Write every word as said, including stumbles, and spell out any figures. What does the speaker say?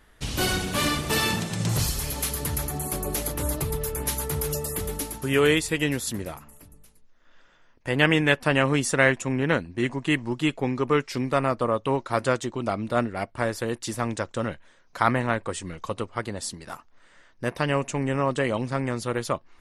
브이오에이 세계뉴스입니다. 베냐민 네타냐후 이스라엘 총리는 미국이 무기 공급을 중단하더라도 가자지구 남단 라파에서의 지상작전을 감행할 것임을 거듭 확인했습니다. 네타냐후 총리는 어제 영상연설에서